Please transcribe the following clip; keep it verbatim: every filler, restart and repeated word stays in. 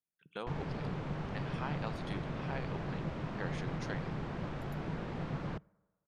low opening, and high altitude, high opening parachute training.